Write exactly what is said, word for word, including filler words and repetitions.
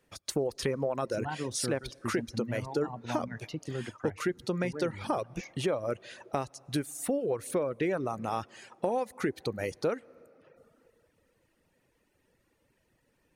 två, tre månader släppt Cryptomator Hub. Och Cryptomator Hub gör att du får fördelarna av Cryptomator